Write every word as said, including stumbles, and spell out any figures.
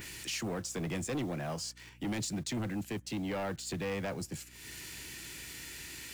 Schwartz than against anyone else. You mentioned the two hundred fifteen yards today. That was the